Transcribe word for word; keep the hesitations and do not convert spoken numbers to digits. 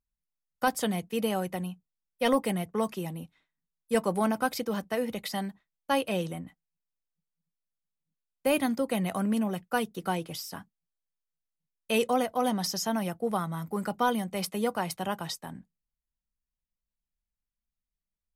katsoneet videoitani ja lukeneet blogiani joko vuonna kaksituhattayhdeksän tai eilen. Teidän tukenne on minulle kaikki kaikessa. Ei ole olemassa sanoja kuvaamaan, kuinka paljon teistä jokaista rakastan.